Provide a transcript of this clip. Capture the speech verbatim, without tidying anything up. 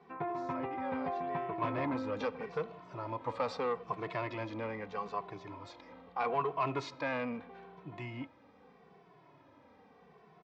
My name is Rajat Mittal, and I'm a professor of mechanical engineering at Johns Hopkins University. I want to understand the